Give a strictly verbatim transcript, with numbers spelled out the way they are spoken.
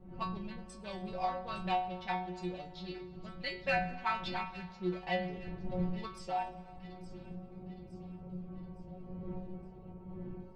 A couple minutes ago, we are going back to chapter two of G. Think back to how chapter two ended. Flip side.